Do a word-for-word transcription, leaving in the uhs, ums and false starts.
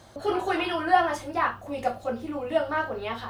คุณคุยไม่รู้เรื่องอะฉันอยากคุยกับคนที่รู้เรื่องมากกว่านี้ค่ะ